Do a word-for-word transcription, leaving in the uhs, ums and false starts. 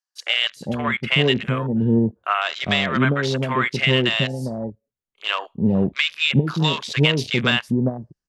and Satori Tannen, who uh, you may uh, remember Satori Tannen as, you know, you know, making it making close it against UMass